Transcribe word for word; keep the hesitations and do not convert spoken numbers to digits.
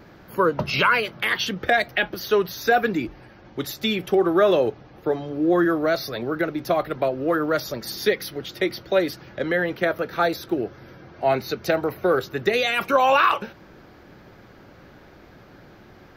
for a giant action-packed episode seventy with Steve Tortorello from Warrior Wrestling. We're going to be talking about Warrior Wrestling six, which takes place at Marian Catholic High School on September first, the day after All Out.